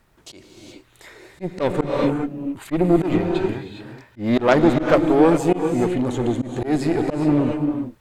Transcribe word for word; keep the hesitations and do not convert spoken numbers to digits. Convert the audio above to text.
Aqui. Então, foi, o filho muda gente, né? E lá em dois mil e quatorze, meu filho nasceu em dois mil e treze, eu estava num